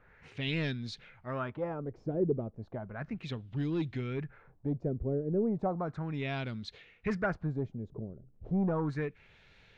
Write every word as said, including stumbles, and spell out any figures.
fans are like, yeah, I'm excited about this guy, but I think he's a really good Big Ten player. And then when you talk about Tony Adams, his best position is corner. He knows it.